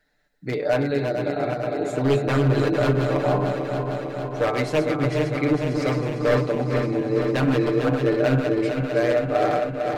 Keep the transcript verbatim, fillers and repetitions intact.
بيقلل وصول الدم للقلب طبعا، فبيسبب مشاكل كتير في نظام الجلطة. ممكن الدم اللي بيروح للقلب بشكل لا يبقى